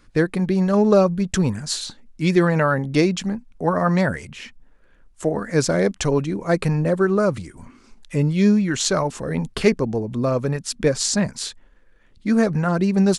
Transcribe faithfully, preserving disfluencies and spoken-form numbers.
there can be no love between us, either in our engagement or our marriage. For, as I have told you, I can never love you, and you yourself are incapable of love in its best sense. You have not even the